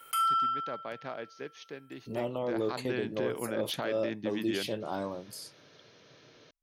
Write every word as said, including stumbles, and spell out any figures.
die Mitarbeiter als selbstständig denkende, handelnde und entscheidende Individuen.